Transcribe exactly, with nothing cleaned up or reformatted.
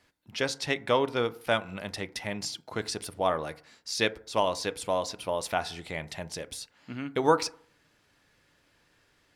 Just take go to the fountain and take ten quick sips of water. Like sip, swallow, sip, swallow, sip, swallow as fast as you can. ten sips. Mm-hmm. It works